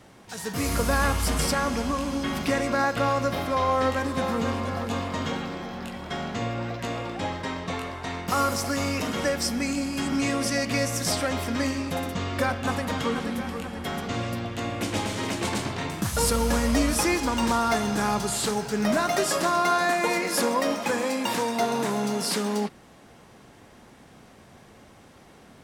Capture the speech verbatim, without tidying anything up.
As the beat collapses, it's time to move, getting back on the floor, ready to groove. Honestly, it lifts me, music is the strength of me, got nothing to prove. So when you seize my mind, I was open up the sky, so painful, so